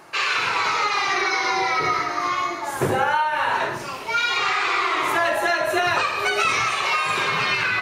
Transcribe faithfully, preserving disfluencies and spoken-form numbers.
Sad.